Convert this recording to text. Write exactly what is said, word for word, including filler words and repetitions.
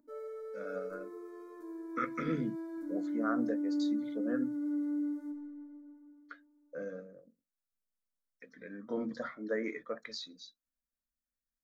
آه وفي عندك يا سيدي كمان آه الجون بتاعهم ضيق الكاركاسيز.